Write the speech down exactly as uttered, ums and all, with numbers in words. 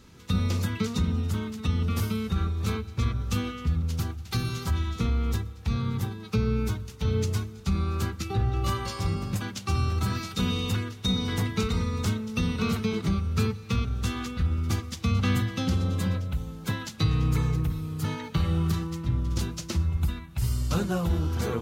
أنا otra